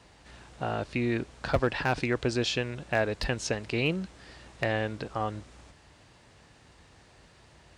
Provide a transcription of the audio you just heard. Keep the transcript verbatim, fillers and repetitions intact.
Uh, if you covered half of your position at a ten cent gain, and on